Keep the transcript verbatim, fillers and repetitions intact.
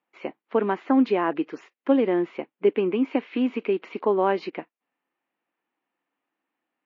formação de hábitos, tolerância, dependência física e psicológica.